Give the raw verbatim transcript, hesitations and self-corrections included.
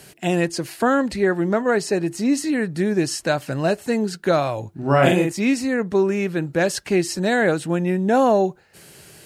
And it's affirmed here. Remember I said it's easier to do this stuff and let things go. Right. And it's easier to believe in best case scenarios when you know